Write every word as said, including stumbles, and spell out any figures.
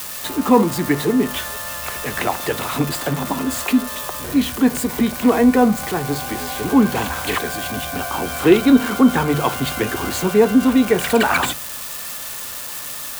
Kommen Sie bitte mit. Er glaubt, der Drachen ist ein normales Kind. Die Spritze piekt nur ein ganz kleines bisschen. Und danach wird er sich nicht mehr aufregen und damit auch nicht mehr größer werden, so wie gestern Abend.